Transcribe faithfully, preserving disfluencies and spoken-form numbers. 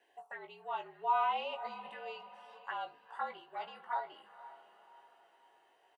thirty-one. Why are you doing um, party? Why do you party?